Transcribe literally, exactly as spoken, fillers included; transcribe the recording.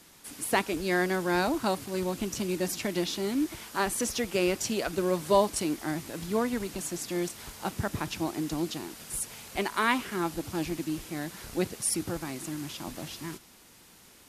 second year in a row. Hopefully we'll continue this tradition. Uh, Sister Gaiety of the Revolting Earth, of your Eureka Sisters of Perpetual Indulgence. And I have the pleasure to be here with Supervisor Michelle Bushnell.